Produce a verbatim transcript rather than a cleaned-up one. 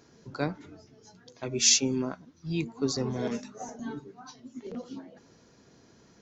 bwa abishima yikoze mu nda.